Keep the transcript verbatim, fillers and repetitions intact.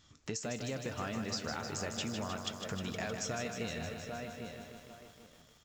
This idea behind this rap is that you want, from the outside in,